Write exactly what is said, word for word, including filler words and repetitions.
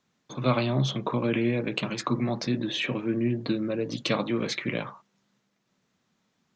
D'autres variants sont corrélés avec un risque augmenté de survenue de maladies cardio-vasculaires.